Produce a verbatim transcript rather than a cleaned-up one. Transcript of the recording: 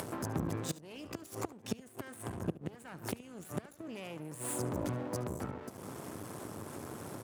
Direitos, conquistas e desafios das mulheres.